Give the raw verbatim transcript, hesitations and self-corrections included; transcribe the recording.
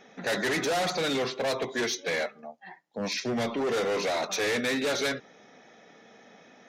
bianca grigiastra nello strato più esterno, con sfumature rosacee negli asembioni.